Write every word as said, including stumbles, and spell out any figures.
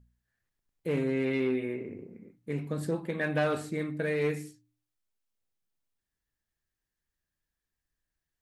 Eh, el consejo que me han dado siempre es